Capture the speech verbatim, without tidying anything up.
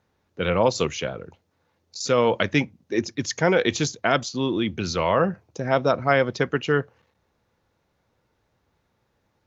that had also shattered. So I think it's it's kind of it's just absolutely bizarre to have that high of a temperature.